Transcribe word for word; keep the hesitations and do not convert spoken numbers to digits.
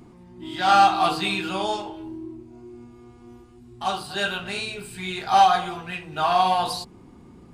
या अजीजो अज़्ज़िरनी फी आयुनिन नास,